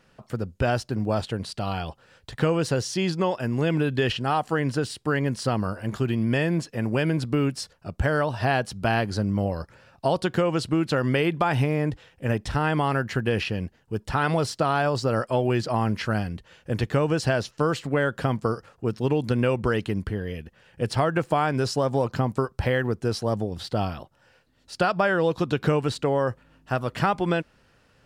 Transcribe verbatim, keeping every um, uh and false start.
for the best in Western style. Tecovas has seasonal and limited edition offerings this spring and summer, including men's and women's boots, apparel, hats, bags, and more. All Tecovas boots are made by hand in a time-honored tradition with timeless styles that are always on trend. And Tecovas has first wear comfort with little to no break-in period. It's hard to find this level of comfort paired with this level of style. Stop by your local Tecovas store, have a compliment